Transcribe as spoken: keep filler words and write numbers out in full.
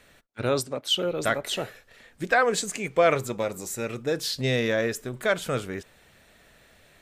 Raz, dwa, trzy, raz, tak. dwa, trzy. Witamy wszystkich bardzo, bardzo serdecznie. Ja jestem Karczmarz.